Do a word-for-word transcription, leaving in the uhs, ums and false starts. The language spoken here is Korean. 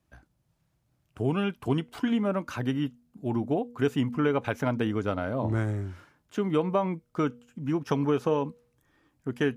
돈을 돈이 풀리면은 가격이 오르고 그래서 인플레가 발생한다 이거잖아요. 네. 지금 연방 그 미국 정부에서 이렇게